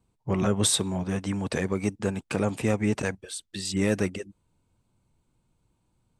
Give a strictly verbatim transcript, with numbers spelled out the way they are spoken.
والله بص، المواضيع دي متعبة جدا، الكلام فيها بيتعب بس بزيادة جدا.